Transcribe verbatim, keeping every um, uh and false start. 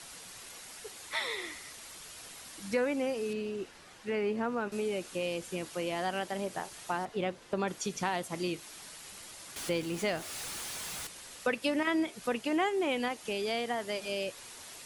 Yo vine y le dije a mami de que si me podía dar la tarjeta para ir a tomar chicha al salir del liceo. Porque una, porque una nena que ella era de